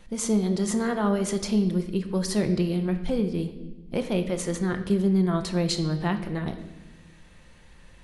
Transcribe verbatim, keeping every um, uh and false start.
This end is not always attained with equal certainty and rapidity, if Apis is not given in alteration with aconite.